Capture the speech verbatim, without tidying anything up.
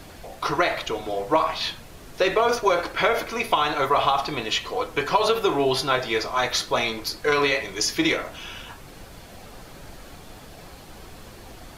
correct or more right. They both work perfectly fine over a half diminished chord because of the rules and ideas I explained earlier in this video.